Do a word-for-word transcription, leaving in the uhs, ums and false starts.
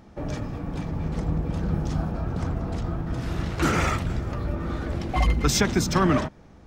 Let's check this terminal.